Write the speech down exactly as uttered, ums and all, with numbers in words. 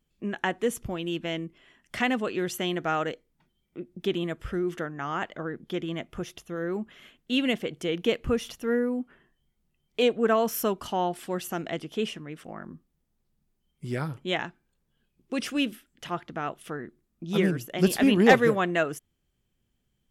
at this point, even kind of what you were saying about it getting approved or not, or getting it pushed through, even if it did get pushed through, it would also call for some education reform. Yeah. Yeah. Which we've talked about for years. I mean, and I mean real, everyone yeah. knows.